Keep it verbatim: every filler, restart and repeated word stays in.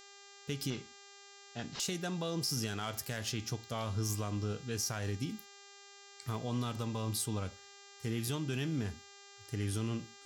Peki yani şeyden bağımsız, yani artık her şey çok daha hızlandı vesaire değil. Ha, onlardan bağımsız olarak televizyon dönemi mi? Televizyonun